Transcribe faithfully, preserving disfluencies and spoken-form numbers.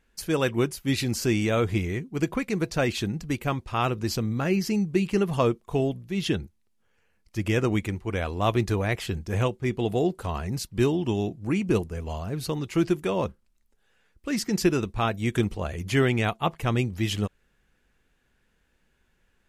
It's Phil Edwards, Vision C E O here, with a quick invitation to become part of this amazing beacon of hope called Vision. Together we can put our love into action to help people of all kinds build or rebuild their lives on the truth of God. Please consider the part you can play during our upcoming Vision.